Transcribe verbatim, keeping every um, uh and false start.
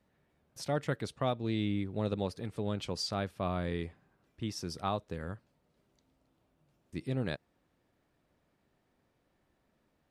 Star Trek is probably one of the most influential sci-fi pieces out there. The internet.